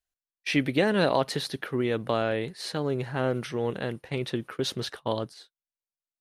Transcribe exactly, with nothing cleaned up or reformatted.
She began her artistic career by selling hand-drawn and painted Christmas cards.